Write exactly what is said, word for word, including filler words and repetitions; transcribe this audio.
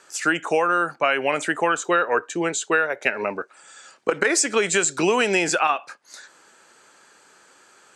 three quarter by one and three quarter square or two inch square, I can't remember. But basically just gluing these up.